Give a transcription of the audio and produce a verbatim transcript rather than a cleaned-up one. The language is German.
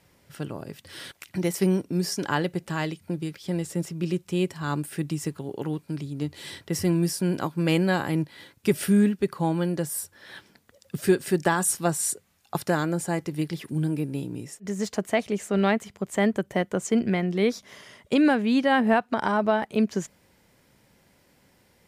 verläuft. Und deswegen müssen alle Beteiligten wirklich eine Sensibilität haben für diese roten Linien. Deswegen müssen auch Männer ein Gefühl bekommen, dass für, für das, was auf der anderen Seite wirklich unangenehm ist. Das ist tatsächlich so, neunzig Prozent der Täter sind männlich. Immer wieder hört man aber eben zu